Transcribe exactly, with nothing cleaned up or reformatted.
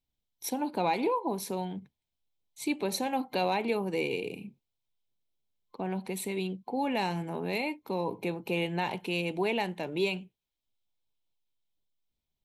¿Son los caballos o son? Sí, pues son los caballos de con los que se vinculan, ¿no ve? Co- que, que, na- que vuelan también.